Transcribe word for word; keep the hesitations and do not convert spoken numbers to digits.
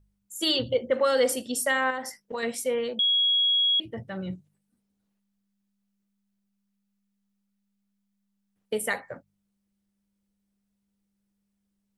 Sí, te, te puedo decir, quizás, pues, eh, estas también. Exacto.